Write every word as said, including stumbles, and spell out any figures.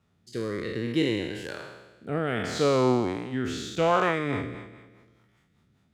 story at the beginning of the show. All right, so you're starting